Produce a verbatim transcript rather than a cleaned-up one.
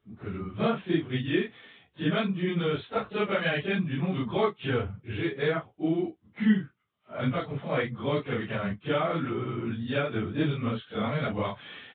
donc le vingt février, qui émane d'une start-up américaine du nom de Grok, G R O Q. À ne pas confondre avec Grok avec un K, l'I A d'Elon Musk, ça n'a rien à voir.